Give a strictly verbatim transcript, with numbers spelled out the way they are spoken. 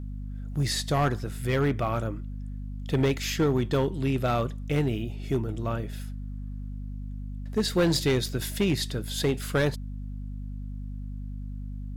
We start at the very bottom to make sure we don't leave out any human life. This Wednesday is the feast of Saint Francis.